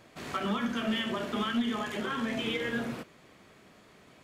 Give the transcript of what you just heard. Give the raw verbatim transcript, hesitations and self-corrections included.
convert करने हैं वर्तमान में जो हमारे ना मटेरियल